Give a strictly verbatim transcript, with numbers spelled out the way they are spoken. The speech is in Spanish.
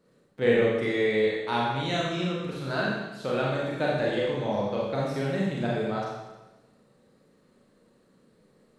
pero que a mí, a mí en lo personal, solamente cantaría como dos canciones y las demás